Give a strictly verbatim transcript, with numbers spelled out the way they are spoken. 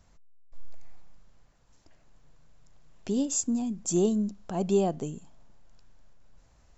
песня день победы